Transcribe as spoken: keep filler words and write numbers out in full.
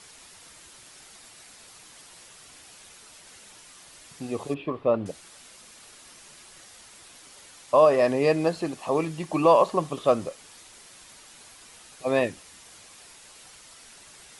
يخشوا الخندق. اه يعني هي الناس اللي اتحولت دي كلها اصلا في الخندق. تمام.